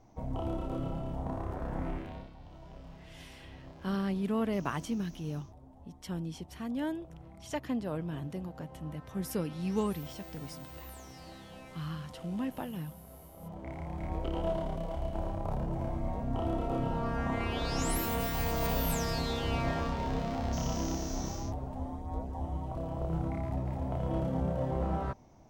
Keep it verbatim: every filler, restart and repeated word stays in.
아, 일월의 마지막이에요. 이천이십사 년 시작한 지 얼마 안 된 것 같은데 벌써 이월이 시작되고 있습니다. 아, 정말 빨라요.